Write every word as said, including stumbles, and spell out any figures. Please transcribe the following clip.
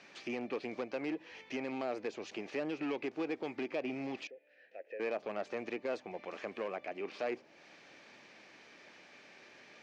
ciento cincuenta mil tienen más de esos quince años, lo que puede complicar y mucho acceder a zonas céntricas como por ejemplo la calle Urzáiz